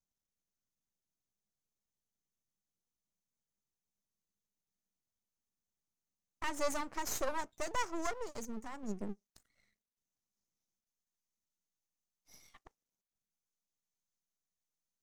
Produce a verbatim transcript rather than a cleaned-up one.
Às vezes é um cachorro até da rua mesmo, tá, amiga?